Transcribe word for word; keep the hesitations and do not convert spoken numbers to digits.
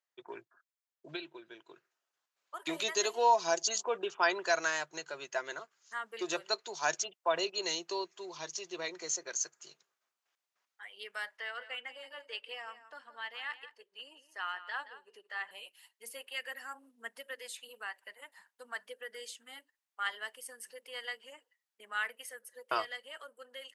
बिल्कुल बिल्कुल बिल्कुल क्योंकि तेरे को हर चीज को डिफाइन करना है अपने कविता में ना। हाँ, तो जब तक तू हर चीज पढ़ेगी नहीं तो तू हर चीज डिफाइन कैसे कर सकती है। हाँ, ये बात है। और कहीं ना कहीं अगर देखें हम तो हमारे यहाँ इतनी ज्यादा विविधता है। जैसे कि अगर हम मध्य प्रदेश की ही बात करें तो मध्य प्रदेश में मालवा की संस्कृति अलग है, निमाड़ की संस्कृति हाँ। अलग है और बुंदेल